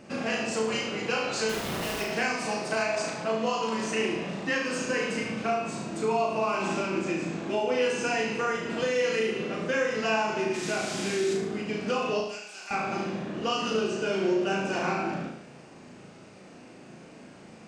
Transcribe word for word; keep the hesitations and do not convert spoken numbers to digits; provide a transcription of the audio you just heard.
And so we reduction in the council tax, and what do we see? Devastating cuts to our fire services. What we are saying very clearly and very loudly this afternoon, we do not want that to happen. Londoners don't want that to happen.